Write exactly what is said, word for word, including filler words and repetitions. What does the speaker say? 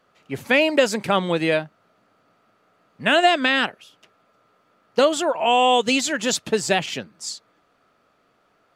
Your fame doesn't come with you. None of that matters. Those are all, these are just possessions.